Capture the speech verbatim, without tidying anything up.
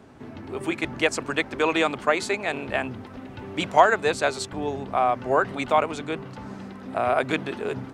If we could get some predictability on the pricing and, and be part of this as a school uh, board, we thought it was a good, uh, a good uh,